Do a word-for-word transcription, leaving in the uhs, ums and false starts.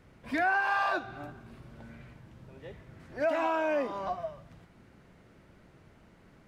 Khiếp. Trời.